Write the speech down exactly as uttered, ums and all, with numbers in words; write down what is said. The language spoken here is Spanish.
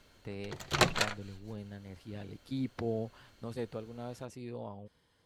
dándole buena energía al equipo. No sé, ¿tú alguna vez has ido a un